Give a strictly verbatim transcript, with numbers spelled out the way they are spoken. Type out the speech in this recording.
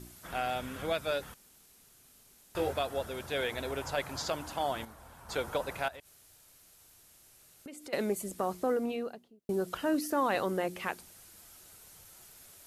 Um, whoever thought about what they were doing, and it would have taken some time to have got the cat in. Mister and Missus Bartholomew are keeping a close eye on their cat.